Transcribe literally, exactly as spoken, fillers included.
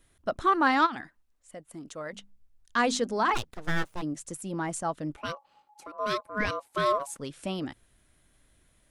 "But 'pon my honor," said Saint George, "I should like, of all things, to see myself in print, to make real famously famous."